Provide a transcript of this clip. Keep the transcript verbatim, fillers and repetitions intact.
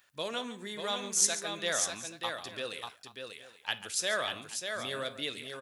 Bonum rerum secundarum optibilia, adversarum mirabilia.